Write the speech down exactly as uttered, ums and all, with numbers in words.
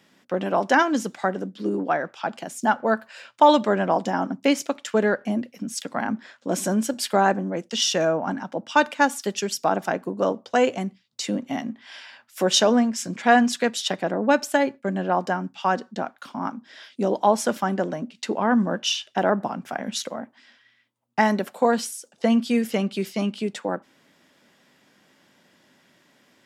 Burn It All Down is a part of the Blue Wire Podcast Network. Follow Burn It All Down on Facebook, Twitter, and Instagram. Listen, subscribe, and rate the show on Apple Podcasts, Stitcher, Spotify, Google Play, and TuneIn. For show links and transcripts, check out our website, burn it all down pod dot com. You'll also find a link to our merch at our Bonfire store. And of course, thank you, thank you, thank you to our